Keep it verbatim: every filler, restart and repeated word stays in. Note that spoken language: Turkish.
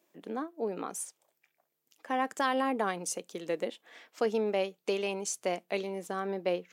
uymaz. Karakterler de aynı şekildedir. Fahim Bey, Deli Enişte, Ali Nizami Bey,